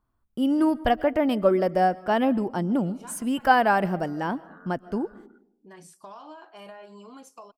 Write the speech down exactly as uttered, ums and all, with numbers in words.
ಇನ್ನೂ ಪ್ರಕಟಣೆಗೊಳ್ಳದ ಕರಡು ಅನ್ನು ಸ್ವೀಕಾರಾರ್ಹವಲ್ಲ ಮತ್ತು